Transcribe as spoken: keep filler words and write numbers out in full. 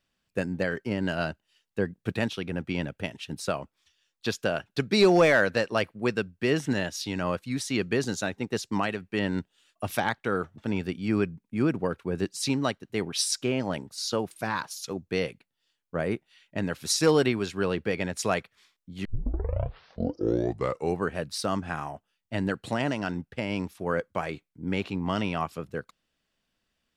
then they're in a, they're potentially going to be in a pinch. And so just uh, to be aware that like with a business, you know, if you see a business, and I think this might have been a factor company that you had, you had worked with, it seemed like that they were scaling so fast, so big, right? And their facility was really big. And it's like, you all that overhead somehow, and they're planning on paying for it by making money off of their